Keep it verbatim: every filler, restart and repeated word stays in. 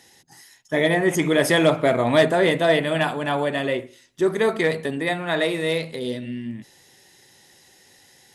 Sacarían de circulación los perros. Bueno, está bien, está bien, es una, una buena ley. Yo creo que tendrían una ley de, eh,